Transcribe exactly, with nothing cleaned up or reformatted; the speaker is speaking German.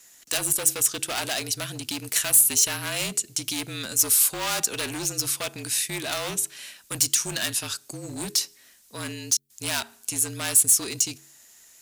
Das ist das, was Rituale eigentlich machen. Die geben krass Sicherheit, die geben sofort oder lösen sofort ein Gefühl aus und die tun einfach gut. Und ja, die sind meistens so integriert